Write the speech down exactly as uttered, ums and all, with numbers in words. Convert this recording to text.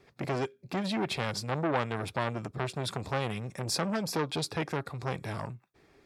because it gives you a chance, number one, to respond to the person who's complaining, and sometimes they'll just take their complaint down.